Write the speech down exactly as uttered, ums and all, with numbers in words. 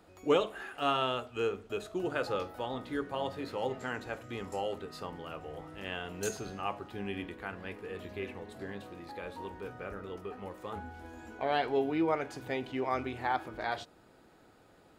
Well, uh, the, the school has a volunteer policy, so all the parents have to be involved at some level, and this is an opportunity to kind of make the educational experience for these guys a little bit better, a little bit more fun. All right, well, we wanted to thank you on behalf of Ashland